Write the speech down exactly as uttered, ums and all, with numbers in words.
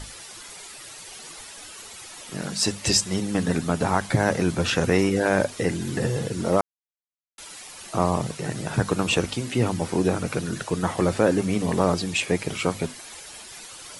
يعني ست سنين من المدعكة البشرية اللي اه يعني احنا كنا مشاركين فيها، المفروض احنا كان كنا حلفاء لمين، والله العظيم مش فاكر، مش فاكر.